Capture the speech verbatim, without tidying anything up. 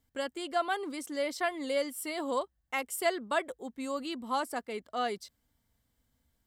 प्रतिगमन विश्लेषण लेल सेहो एक्सेल बड्ड उपयोगी भऽ सकैत अछि।